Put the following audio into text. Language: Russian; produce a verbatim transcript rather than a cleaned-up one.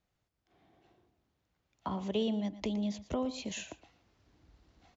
А время ты не спросишь?